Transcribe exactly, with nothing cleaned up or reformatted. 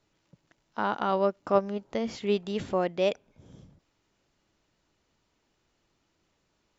Are our commuters ready for that